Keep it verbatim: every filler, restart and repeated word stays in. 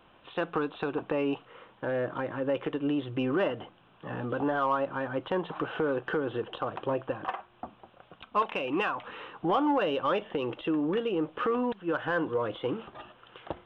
separate so that they uh, I, I, they could at least be read. Um, but now I, I, I tend to prefer the cursive type, like that. Okay, now, one way I think to really improve your handwriting